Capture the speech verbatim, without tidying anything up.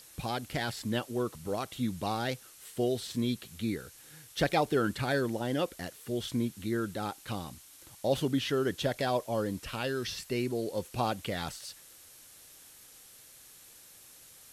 Podcast Network, brought to you by Full Sneak Gear. Check out their entire lineup at full sneak gear dot com. Also be sure to check out our entire stable of podcasts